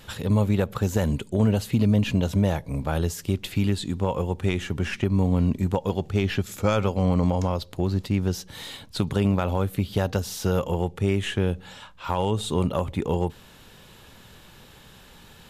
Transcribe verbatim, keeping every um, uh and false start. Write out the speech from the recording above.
immer wieder präsent, ohne dass viele Menschen das merken, weil es geht vieles über europäische Bestimmungen, über europäische Förderungen, um auch mal was Positives zu bringen, weil häufig ja das äh, europäische Haus und auch die Euro